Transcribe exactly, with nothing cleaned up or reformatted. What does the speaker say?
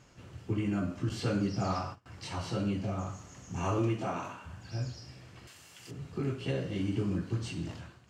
우리는 불성이다, 자성이다, 마음이다 그렇게 이름을 붙입니다.